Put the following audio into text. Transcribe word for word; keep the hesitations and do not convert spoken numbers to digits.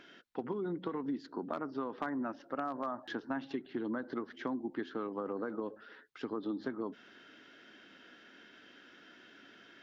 Po byłym torowisku, bardzo fajna sprawa, szesnaście kilometrów ciągu pieszo-rowerowego przechodzącego